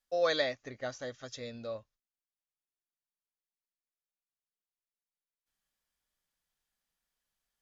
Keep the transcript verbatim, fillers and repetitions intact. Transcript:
O elettrica stai facendo?